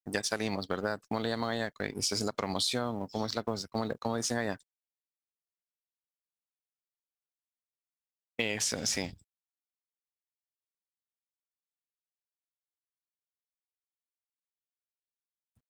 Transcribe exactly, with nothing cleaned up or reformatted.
Ya salimos, ¿verdad? ¿Cómo le llaman allá? ¿Qué- ¿Esa es la promoción o cómo es la cosa? ¿Cómo, le- cómo dicen allá? Eso, sí.